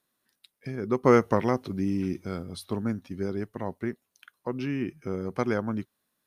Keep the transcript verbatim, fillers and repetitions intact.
E dopo aver parlato di, ehm, strumenti veri e propri, oggi, ehm, parliamo di